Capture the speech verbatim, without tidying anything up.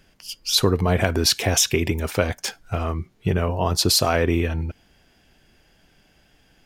sort of might have this cascading effect, um, you know, on society. And